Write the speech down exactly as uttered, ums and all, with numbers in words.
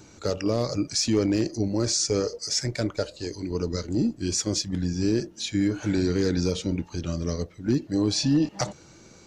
Cadre-là sillonné au moins cinquante quartiers au niveau de Bargny et sensibiliser sur les réalisations du président de la République, mais aussi